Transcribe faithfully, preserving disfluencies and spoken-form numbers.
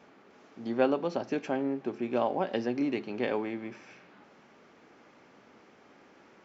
developers are still trying to figure out what exactly they can get away with